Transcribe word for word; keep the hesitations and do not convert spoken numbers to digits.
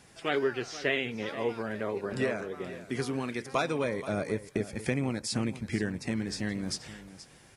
That's why we're just saying it over and over and yeah, over again. Because we want to get to, by the way, uh, if, if, if anyone at Sony Computer Entertainment is hearing this,